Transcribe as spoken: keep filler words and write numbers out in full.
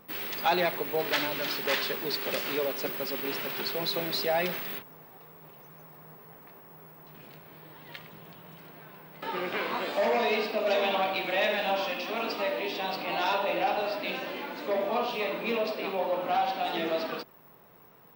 Ali ako Bog da, nadam se da će uskoro i ova crkva zablistati u svom svojom sjaju. Ovo je istovremeno i vreme naše čvrste hrišćanske nade i radosti zbog Božje milostivog opraštanja i vaskrsenja.